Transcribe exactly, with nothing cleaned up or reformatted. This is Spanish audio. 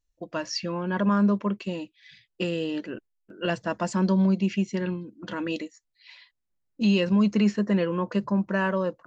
preocupación, Armando, porque eh, la está pasando muy difícil en Ramírez. Y es muy triste tener uno que comprar o de